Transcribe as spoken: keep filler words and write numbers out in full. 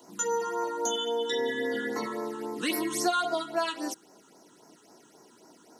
Leave some on practice.